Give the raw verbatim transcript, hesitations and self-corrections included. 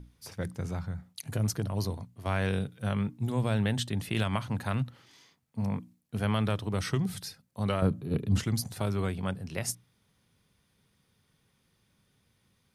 Zweck der Sache. Ganz genauso, weil ähm, nur weil ein Mensch den Fehler machen kann, wenn man darüber schimpft oder äh, im schlimmsten Fall sogar jemand entlässt,